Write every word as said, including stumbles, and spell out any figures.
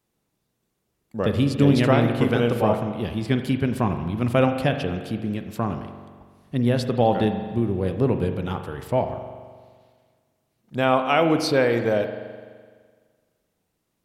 Right. That he's doing he's everything to, to prevent the ball from... Yeah, he's going to keep it in front of him. Even if I don't catch it, I'm keeping it in front of me. And yes, the ball okay. did boot away a little bit, but not very far. Now, I would say that